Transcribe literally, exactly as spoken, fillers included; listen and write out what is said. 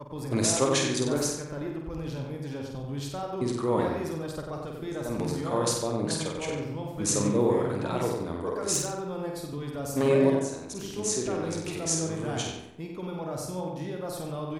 Construction is arrested. Is growing, resembles a corresponding structure in some lower and adult neurons. May in one sense be considered as a case of illusion.